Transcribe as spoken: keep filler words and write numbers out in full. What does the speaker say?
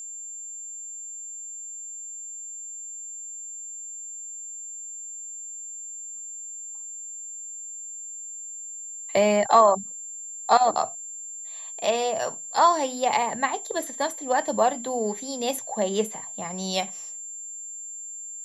اه اه اه اه آه، هي آه، معاكي، بس في نفس الوقت برضو في ناس كويسة يعني.